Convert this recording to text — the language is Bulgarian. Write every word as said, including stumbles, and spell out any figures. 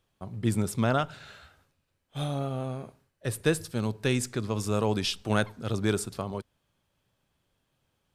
бизнесмена. А, естествено, те искат в зародиш, поне разбира се, това е моето